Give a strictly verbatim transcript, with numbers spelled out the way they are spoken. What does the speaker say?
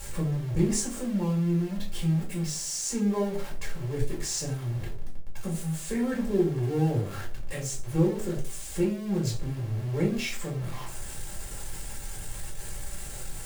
From the base of the monument came a single terrific sound, a veritable roar, as though the thing was being wrenched from the